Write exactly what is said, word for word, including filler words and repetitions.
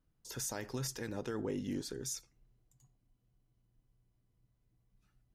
to cyclists and other way users.